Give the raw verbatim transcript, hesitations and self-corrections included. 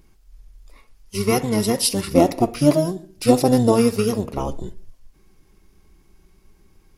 Sie werden ersetzt durch Wertpapiere, die auf eine neue Währung lauten.